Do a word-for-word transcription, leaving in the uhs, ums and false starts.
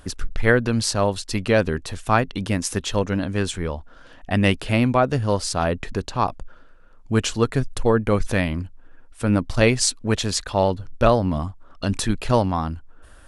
prepared themselves together to fight against the children of Israel, and they came by the hillside to the top, which looketh toward Dothain, from the place which is called Belma unto Kilman,